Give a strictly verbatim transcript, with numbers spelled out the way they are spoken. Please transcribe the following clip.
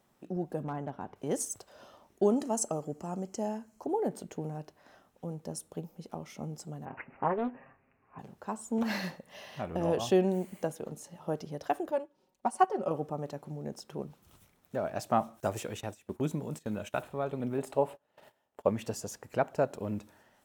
E U-Gemeinderat ist und was Europa mit der Kommune zu tun hat. Und das bringt mich auch schon zu meiner ersten Frage. Hallo Carsten. Hallo Laura. Äh, schön, dass wir uns heute hier treffen können. Was hat denn Europa mit der Kommune zu tun? Ja, erstmal darf ich euch herzlich begrüßen bei uns hier in der Stadtverwaltung in Wilsdruff. Ich freue mich, dass das geklappt hat und